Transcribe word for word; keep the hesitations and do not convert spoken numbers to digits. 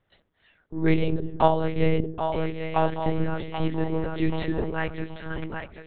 Reading all again, all again, all again, even due to the lack of time.